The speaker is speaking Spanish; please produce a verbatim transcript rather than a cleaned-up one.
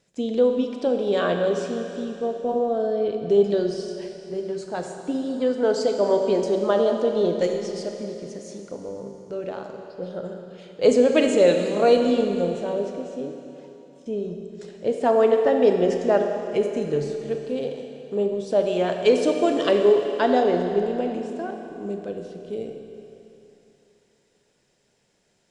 Estilo victoriano, así tipo como de, de los, de los castillos, no sé, como pienso en María Antonieta y esos apliques así como dorados. Ajá. Eso me parece re lindo, ¿sabes que sí? Sí, está bueno también mezclar estilos. Creo que me gustaría eso con algo a la vez minimalista. Me parece que